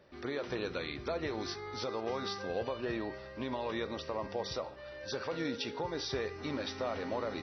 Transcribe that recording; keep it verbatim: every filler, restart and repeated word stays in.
Prijatelje da i dalje uz zadovoljstvo obavljaju nimalo jednostavan posao, zahvaljujući kome se ime Stare Moravice